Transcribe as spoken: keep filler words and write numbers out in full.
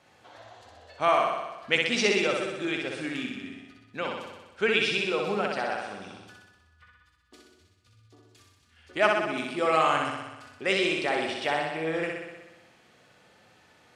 Ha, még kizeri a függőt a fülívő. No, föl is hílom una telefoni. Jakubik Jolán, legyél te is csendőr,